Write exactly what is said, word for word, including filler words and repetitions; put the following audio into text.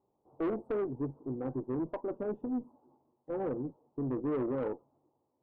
also exists in magazine publications and in the real world.